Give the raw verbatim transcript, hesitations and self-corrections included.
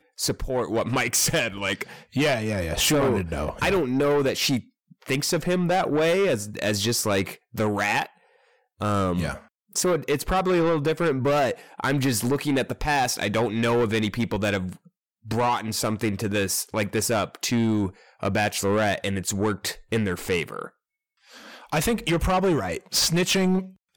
support what Mike said. Like, yeah, yeah, yeah. She so wanted to know. Yeah. I don't know that she thinks of him that way as as just like the rat. Um, yeah. So it, it's probably a little different, but I'm just looking at the past. I don't know of any people that have brought in something to this like this up to a bachelorette and it's worked in their favor. I think you're probably right. Snitching